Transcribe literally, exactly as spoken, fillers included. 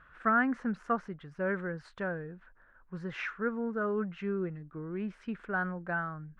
Frying some sausages over a stove was a shriveled old Jew in a greasy flannel gown.